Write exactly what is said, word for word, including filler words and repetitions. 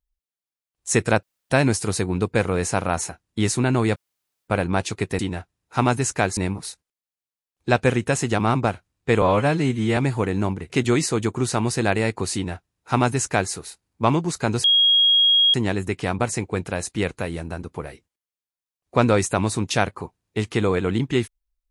Se trata de nuestro segundo perro de esa raza, y es una novia para el macho que termina, jamás descalcemos. La perrita se llama Ámbar, pero ahora le iría mejor el nombre. Que yo y Soyo cruzamos el área de cocina, jamás descalzos, vamos buscando señales de que Ámbar se encuentra despierta y andando por ahí. Cuando avistamos un charco, el que lo ve lo limpia y